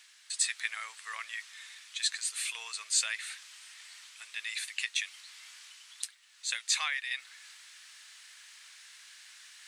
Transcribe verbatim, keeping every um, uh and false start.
tipping over on you just because the floor's unsafe underneath the kitchen. So tie it in.